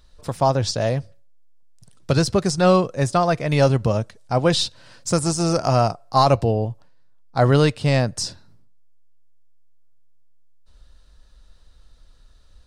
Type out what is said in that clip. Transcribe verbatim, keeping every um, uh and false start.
for Father's Day. But this book is no, it's not like any other book. I wish, since this is uh, Audible, I really can't.